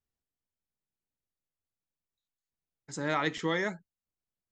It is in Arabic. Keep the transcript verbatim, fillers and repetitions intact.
اسهل عليك شويه.